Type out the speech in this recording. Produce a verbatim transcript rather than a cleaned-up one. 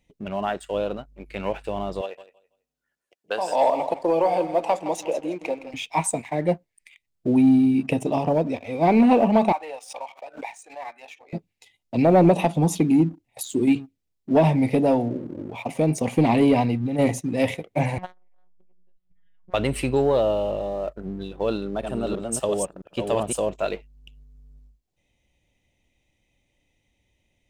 من وانا عيل صغير ده، يمكن رحت وانا صغير بس. اه انا كنت بروح المتحف المصري القديم، كان مش احسن حاجه. وكانت الاهرامات يعني يعني انها الاهرامات عاديه الصراحه، بقيت بحس انها عاديه شويه. انما المتحف المصري الجديد تحسه ايه، وهم كده، وحرفيا صارفين عليه يعني ابن ناس من الاخر. وبعدين في جوه اللي هو المكنه اللي بتصور، اكيد طبعا اتصورت عليه.